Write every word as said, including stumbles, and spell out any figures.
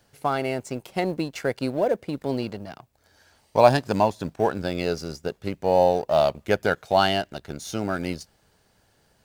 Financing can be tricky. What do people need to know? Well, I think the most important thing is, is that people uh, get their client, and the consumer needs